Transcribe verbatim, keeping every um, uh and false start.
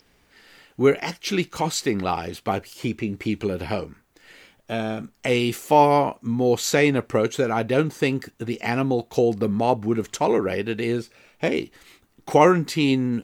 We're actually costing lives by keeping people at home. Um, a far more sane approach that I don't think the animal called the mob would have tolerated is, hey, quarantine